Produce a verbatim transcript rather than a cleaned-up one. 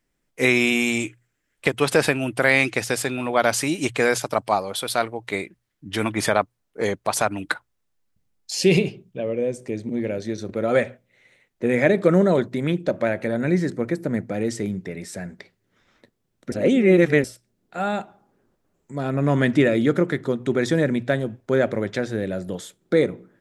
Y que tú estés en un tren, que estés en un lugar así y quedes atrapado. Eso es algo que yo no quisiera eh, pasar nunca. Sí, la verdad es que es muy gracioso, pero a ver, te dejaré con una ultimita para que la analices porque esta me parece interesante. Pues ahí eres a... Ah, no, no, mentira. Yo creo que con tu versión ermitaño puede aprovecharse de las dos, pero